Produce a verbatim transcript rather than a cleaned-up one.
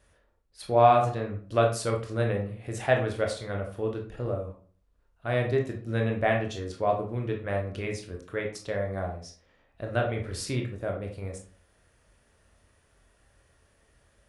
Swathed in blood-soaked linen, his head was resting on a folded pillow. I undid the linen bandages while the wounded man gazed with great staring eyes, and let me proceed without making a